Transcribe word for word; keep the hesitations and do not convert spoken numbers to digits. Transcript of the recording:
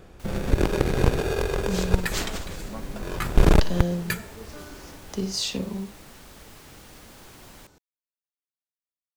and this show